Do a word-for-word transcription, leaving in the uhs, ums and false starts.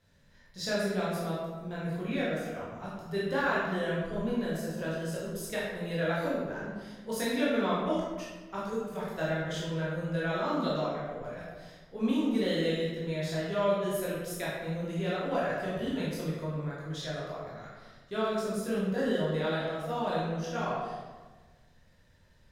Det känns ibland som att människor lever för dem. Att det där blir en påminnelse för att visa uppskattning i relationen. Och sen glömmer man bort att uppvakta den personen under alla andra dagar på året. Och min grej är lite mer så här, jag visar uppskattning under hela året. Jag bryr mig inte så mycket om de här kommersiella dagarna. Jag liksom struntar i om det är alla hjärtans dag eller mors dag.